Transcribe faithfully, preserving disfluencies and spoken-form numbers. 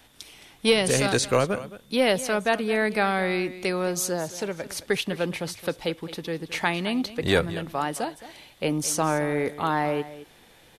Yeah, Is that so, how you describe it? Yeah, so about a year ago there was a sort of expression of interest for people to do the training to become yep. an advisor, and so I